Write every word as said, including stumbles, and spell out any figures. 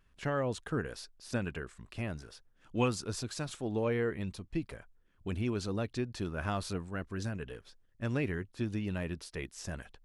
Charles Curtis, senator from Kansas, was a successful lawyer in Topeka when he was elected to the House of Representatives and later to the United States Senate.